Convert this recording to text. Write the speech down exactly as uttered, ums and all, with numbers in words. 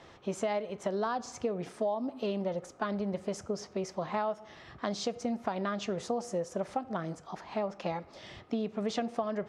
He said it's a large-scale reform aimed at expanding the fiscal space for health and shifting financial resources to the front lines of healthcare. The Provision Fund